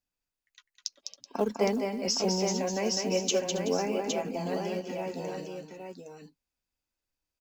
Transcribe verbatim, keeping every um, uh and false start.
Aurten, ezin izan naiz nire txotxongoa eta jardunaldietara joan.